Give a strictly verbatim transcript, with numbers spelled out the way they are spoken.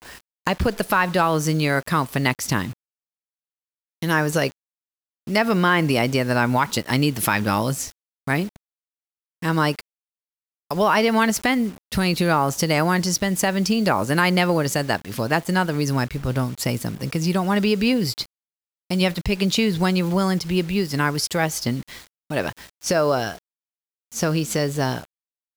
I put the five dollars in your account for next time. And I was like, never mind the idea that I'm watching. I need the five dollars, right? I'm like, well, I didn't want to spend twenty-two dollars today. I wanted to spend seventeen dollars. And I never would have said that before. That's another reason why people don't say something, because you don't want to be abused. And you have to pick and choose when you're willing to be abused. And I was stressed and whatever. So, uh, so he says, uh,